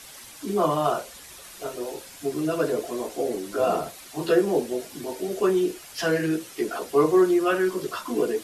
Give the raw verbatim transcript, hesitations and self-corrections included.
今はあの僕の中ではこの本が、うん、本当にもうボコボコにされるっていうかボロボロに言われること覚悟で